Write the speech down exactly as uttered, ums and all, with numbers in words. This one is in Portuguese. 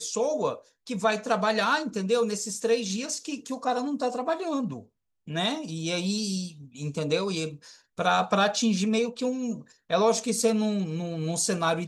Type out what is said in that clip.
pessoa que vai trabalhar, entendeu? Nesses três dias que, que o cara não está trabalhando, né? E aí, entendeu? E para atingir meio que um... É lógico que isso é num, num, num cenário